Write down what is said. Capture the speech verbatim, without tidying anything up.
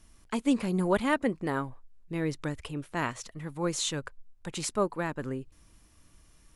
I think I know what happened now. Mary's breath came fast, and her voice shook, but she spoke rapidly.